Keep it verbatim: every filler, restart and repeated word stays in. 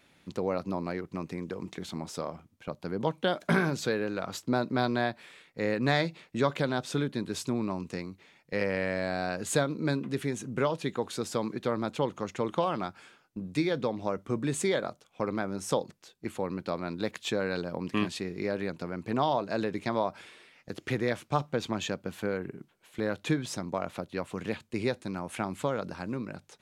Inte år att någon har gjort någonting dumt liksom, och så pratar vi bort det så är det löst. Men, men eh, nej, jag kan absolut inte sno någonting. Eh, sen, men det finns bra trick också som utav de här trollkarls-trollkarlarna. Det de har publicerat har de även sålt i form av en lecture eller om det mm. kanske är rent av en penal. Eller det kan vara ett pdf-papper som man köper för flera tusen bara för att jag får rättigheterna att framföra det här numret.